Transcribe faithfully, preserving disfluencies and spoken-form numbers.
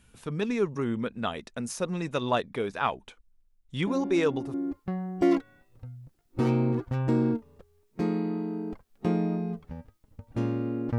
familiar room at night and suddenly the light goes out, you will be able to